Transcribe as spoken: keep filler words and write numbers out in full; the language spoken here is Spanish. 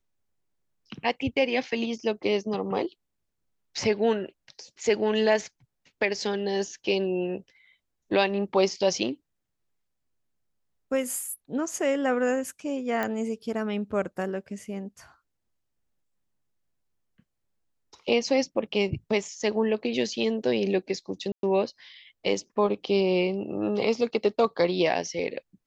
¿A ti te haría feliz lo que es normal? Según, según las personas que n- lo han impuesto así. Pues no sé, la verdad es que ya ni siquiera me importa lo que siento. Eso es porque, pues, según lo que yo siento y lo que escucho en tu voz, es porque mm, es lo que te tocaría hacer.